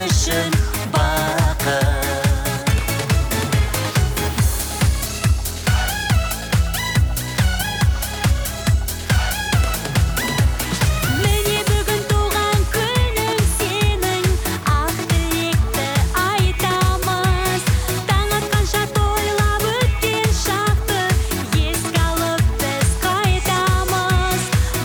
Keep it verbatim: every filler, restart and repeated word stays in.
Yashin baqir Mene bugun tug'an kuning sening aq tilekni aytamiz Tang atqancha to'ylab o'tgan shaqni esga olib biz qaytamiz